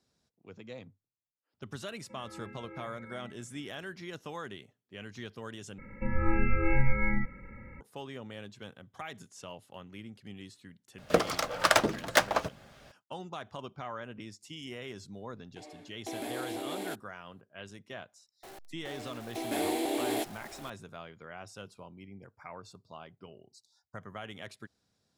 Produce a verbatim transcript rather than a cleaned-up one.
with a game. The presenting sponsor of Public Power Underground is the Energy Authority. The Energy Authority is a portfolio management and prides itself on leading communities through today's energy transformation. Owned by public power entities, T E A is more than just adjacent. They're as underground as it gets. T E A is on a mission to help clients maximize the value of their assets while meeting their power supply goals by providing expertise